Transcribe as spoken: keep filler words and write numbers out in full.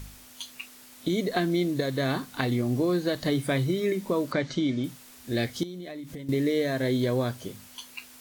Idi Amin Dada aliongoza taifa hili kwa ukatili, lakini alipendelea raia wake.